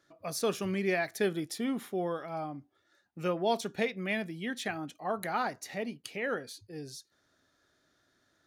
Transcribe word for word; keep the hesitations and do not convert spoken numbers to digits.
a social media activity too for um, the Walter Payton Man of the Year Challenge. Our guy, Teddy Karras, is